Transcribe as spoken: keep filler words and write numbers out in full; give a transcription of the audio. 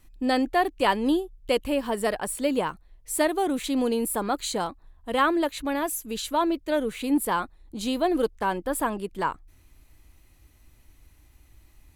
नंतर त्यांनी तेथे हजर असलेल्या सर्व ऋषीमुनींसमक्ष रामलक्ष्मणास विश्वामित्र ऋषींचा जीवनवृत्तांत सांगितला.